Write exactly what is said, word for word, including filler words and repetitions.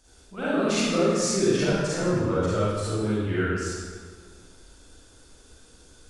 Well, she'd like to see the Chinatown Mud Hut for so many years.